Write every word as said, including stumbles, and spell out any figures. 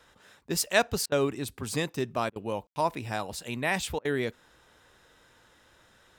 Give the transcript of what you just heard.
This episode is presented by the Well Coffee House, a Nashville area